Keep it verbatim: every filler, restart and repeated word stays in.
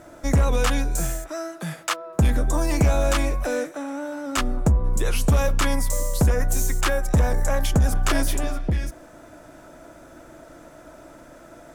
Не говори, никому не говори, эй. Держишь твои принципы, все эти секреты я раньше не записывал.